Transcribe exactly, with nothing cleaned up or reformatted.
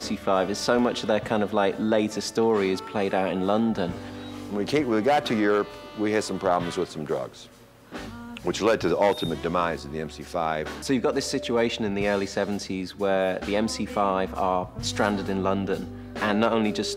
C five is so much of their kind of like later story is played out in London. When we, came, when we got to Europe, we had some problems with some drugs, which led to the ultimate demise of the M C five. So you've got this situation in the early seventies where the M C five are stranded in London, and not only just